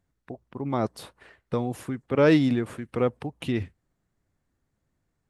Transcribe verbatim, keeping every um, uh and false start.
pouco pro mato. Então eu fui pra ilha, eu fui pra Phuket.